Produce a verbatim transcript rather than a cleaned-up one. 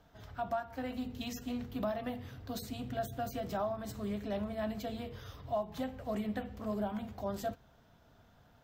अब बात करेंगे की स्किल के बारे में, तो सी प्लस प्लस या जावा में इसको एक लैंग्वेज आनी चाहिए। Object oriented programming concept